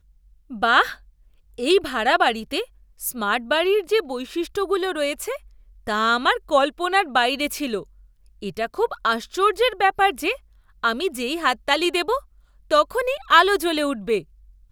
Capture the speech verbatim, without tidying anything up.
বাহ্! এই ভাড়া বাড়িতে স্মার্ট বাড়ির যে বৈশিষ্ট্যগুলো রয়েছে তা আমার কল্পনার বাইরে ছিল। এটা খুব আশ্চর্যের ব্যাপার যে আমি যেই হাততালি দেব, তখনই আলো জ্বলে উঠবে!